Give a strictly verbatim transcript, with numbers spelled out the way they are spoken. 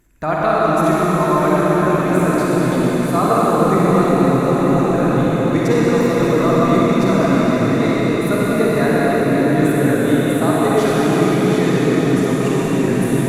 Tata institute of fundamental research ಸಾವಿರದ ಒಂಬೈನೂರ ಮೂವತ್ತೊಂಬತ್ತರಲ್ಲಿ ವಿಜಯಪುರದವರ ಮೇಲ್ವಿಚಾರಣೆಯೊಂದಿಗೆ ಸತ್ಯ ಜ್ಞಾನಕ್ಕೆ ನಿರ್ವಹಿಸಿದಲ್ಲಿ ಸಾಪೇಕ್ಷ ವಿಷಯದಲ್ಲಿ ಸಂಶೋಧನೆ ನಡೆಸಿ